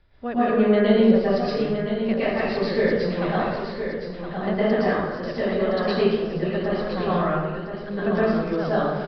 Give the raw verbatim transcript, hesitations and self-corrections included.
What women in any necessity get sexual spirits and health, and then down to feel the individual tomorrow, and the person yourself.